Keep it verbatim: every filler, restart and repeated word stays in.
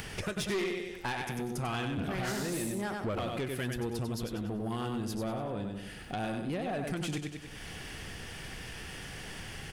country act of all time, apparently. And yeah. well, our good friends Will Thomas went number one as well. And um, yeah, country.